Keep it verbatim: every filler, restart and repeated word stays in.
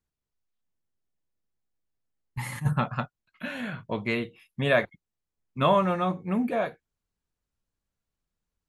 Ok, mira, no, no, no, nunca,